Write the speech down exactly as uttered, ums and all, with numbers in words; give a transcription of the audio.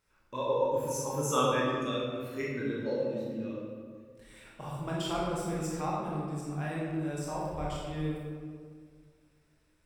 O o Office Officer Berlin sagt: „Auf Redner, wir brauchen dich wieder.“ Och Mann, schade, dass mir das Cartman in diesem einen, äh, South Park-Spiel